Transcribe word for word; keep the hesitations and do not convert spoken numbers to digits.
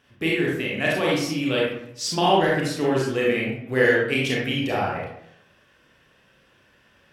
bigger thing. That's why you see like small record stores living where H M V died.